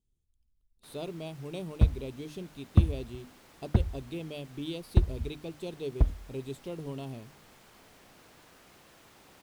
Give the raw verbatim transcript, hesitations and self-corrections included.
Sir ਮੈਂ ਹੁਣੇ ਹੁਣੇ ਗ੍ਰੈਜੂਏਸ਼ਨ ਕੀਤੀ ਹੈ ਜੀ ਅਤੇ ਅੱਗੇ ਮੈਂ ਬੀ ਐੱਸ ਸੀ ਐਗਰੀਕਲਚਰ ਦੇ ਵਿੱਚ ਰਜਿਸਟਰਡ ਹੋਣਾ ਹੈ।